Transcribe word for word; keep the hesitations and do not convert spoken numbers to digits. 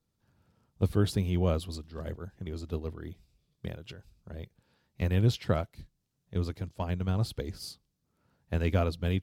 The first thing he was was a driver, and he was a delivery manager, right? And in his truck, it was a confined amount of space, and they got as many